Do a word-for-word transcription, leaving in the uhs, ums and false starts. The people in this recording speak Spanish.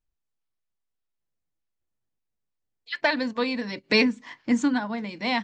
Yo tal vez voy a ir de pez, es una buena idea.